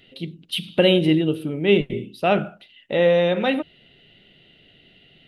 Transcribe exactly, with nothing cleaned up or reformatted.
que te prende ali no filme mesmo, sabe? É, mas